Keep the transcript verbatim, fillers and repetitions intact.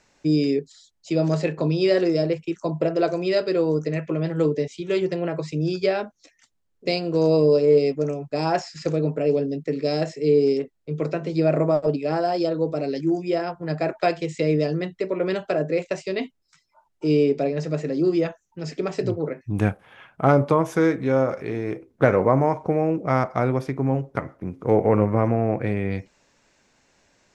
Y si vamos a hacer comida, lo ideal es que ir comprando la comida, pero tener por lo menos los utensilios. Yo tengo una cocinilla, tengo, eh, bueno, gas, se puede comprar igualmente el gas. Eh, importante es llevar ropa abrigada y algo para la lluvia, una carpa que sea idealmente por lo menos para tres estaciones, eh, para que no se pase la lluvia. No sé qué más se te ocurre. Ya. Ah, entonces ya, eh, claro, vamos como un- a, a algo así como un camping, o, o nos vamos, eh,